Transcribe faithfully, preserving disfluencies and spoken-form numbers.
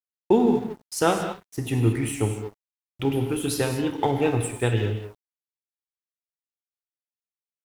Oh, ça, c'est une locution, dont on peut se servir envers un supérieur.